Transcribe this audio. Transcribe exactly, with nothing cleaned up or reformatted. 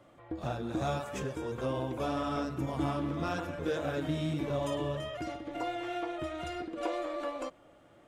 الحق چه خداوند محمد به علی داد.